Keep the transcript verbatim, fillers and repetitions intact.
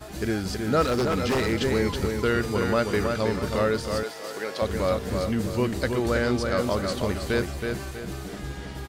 It is none other than J H Wade the third, one of my favorite comic book artists. We're going to talk about his new book, Echolands, out August twenty-fifth.